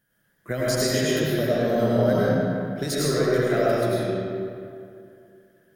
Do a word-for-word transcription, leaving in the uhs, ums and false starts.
Ground station to Flight one one one, please correct your altitude.